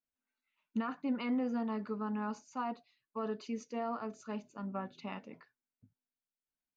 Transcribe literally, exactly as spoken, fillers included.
Nach dem Ende seiner Gouverneurszeit wurde Teasdale als Rechtsanwalt tätig.